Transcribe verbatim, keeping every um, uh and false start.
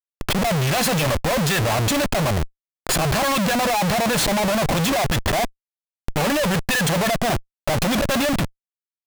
ଥିବା ନିରାଶାଜନକ ଯେ ରାଜନେତାମାନେ ସାଧାରଣ ଜ୍ଞାନର ଆଧାରରେ ସମାଧାନ ଖୋଜିବା ଅପେକ୍ଷା ଦଳୀୟ ଭିତ୍ତିରେ ଝଗଡ଼ାକୁ ପ୍ରାଥମିକତା ଦିଅନ୍ତି।